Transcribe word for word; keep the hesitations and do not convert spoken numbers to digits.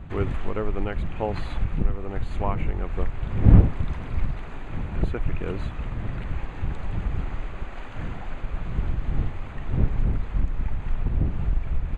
with whatever the next pulse, whatever the next sloshing of the Pacific is.